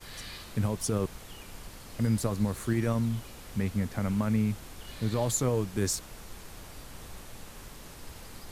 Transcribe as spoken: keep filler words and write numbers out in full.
in hopes of giving themselves more freedom, making a ton of money. There's also this